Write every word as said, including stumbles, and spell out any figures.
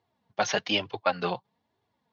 pasatiempo cuando